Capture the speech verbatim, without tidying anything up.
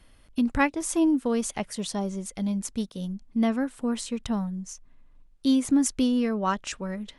In practicing voice exercises and in speaking, never force your tones. Ease must be your watchword.